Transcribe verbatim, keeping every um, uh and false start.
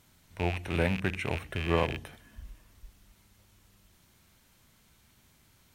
Book the language of the world.